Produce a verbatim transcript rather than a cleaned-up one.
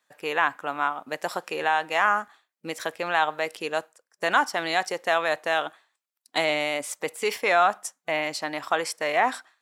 הקהילה, כלומר, בתוך הקהילה הגאה, מתחלקים להרבה קהילות קטנות, שהן נהיות יותר ויותר אה, ספציפיות, אה, שאני יכול להשתייך,